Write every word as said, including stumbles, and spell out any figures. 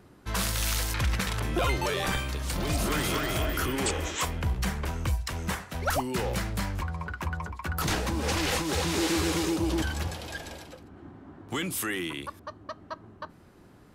No wind. Wind free. Cool. Cool. Cool. Wind free.